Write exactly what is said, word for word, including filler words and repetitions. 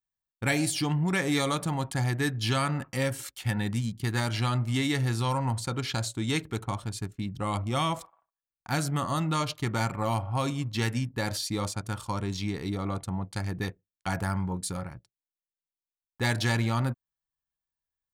رئیس جمهور ایالات متحده جان اف کندی که در ژانویه هزار و نهصد و شصت و یک به کاخ سفید راه یافت، عزم آن داشت که بر راه‌های جدید در سیاست خارجی ایالات متحده قدم بگذارد. در جریان